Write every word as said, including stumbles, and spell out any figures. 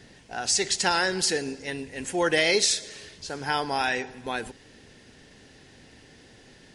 uh, six times in, in, in four days. Somehow my my